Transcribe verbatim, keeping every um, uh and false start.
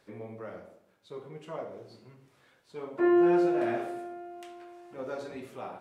in one breath. So can we try this? Mm-hmm. So there's an F, no, there's an E flat.